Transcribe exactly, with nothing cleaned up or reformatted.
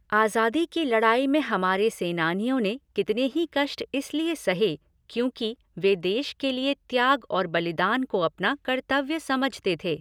आज़ादी की लड़ाई में हमारे सेनानियों ने कितने ही कष्ट इसलिए सहे क्योंकि वे देश के लिए त्याग और बलिदान को अपना कर्तव्य समझते थे।